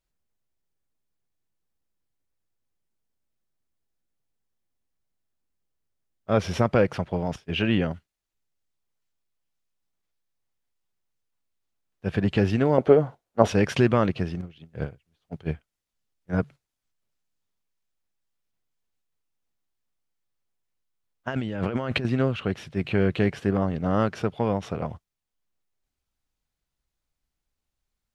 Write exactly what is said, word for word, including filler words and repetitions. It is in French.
Ah, c'est sympa Aix-en-Provence, c'est joli, hein. T'as fait les casinos un peu? Non, c'est Aix-les-Bains, les casinos, je dis, euh, je me suis trompé. Il y en a- Ah, mais il y a vraiment un casino, je croyais que c'était que qu'à Aix-les-Bains. Il y en a un à Aix-en-Provence alors.